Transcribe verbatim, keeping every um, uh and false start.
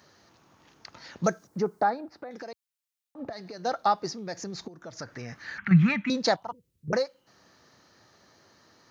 But जो time spend करेंगे कम time के अंदर आप इसमें मैक्सिमम स्कोर कर सकते हैं। तो ये तीन चैप्टर बड़े